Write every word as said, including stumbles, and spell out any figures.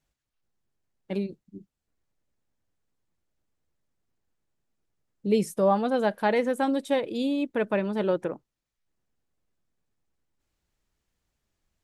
El- Listo, vamos a sacar ese sándwich y preparemos el otro.